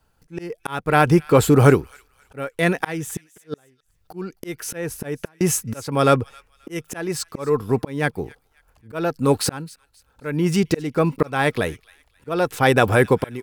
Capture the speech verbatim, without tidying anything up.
ले आपराधिक कसुरहरू र एनआइसिएललाई कुल एक सय सैँतालिस दशमलव एकचालिस करोड रुपैयाँको गलत नोक्सान र निजी टेलिकम प्रदायकलाई गलत फाइदा भएको पनि